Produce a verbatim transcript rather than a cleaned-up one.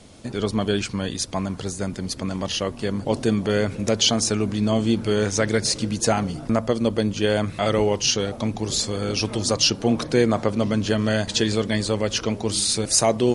Rozmawialiśmy i z panem prezydentem, i z panem marszałkiem o tym, by dać szansę Lublinowi, by zagrać z kibicami. Na pewno będzie Aerowatch konkurs rzutów za trzy punkty, na pewno będziemy chcieli zorganizować konkurs wsadu.